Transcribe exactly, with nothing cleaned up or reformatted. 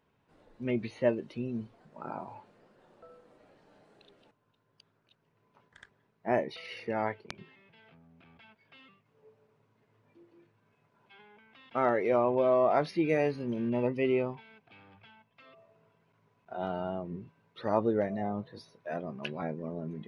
Maybe seventeen. Wow. That is shocking. Alright, y'all. Well, I'll see you guys in another video. Um, probably right now, because I don't know why it won't let me do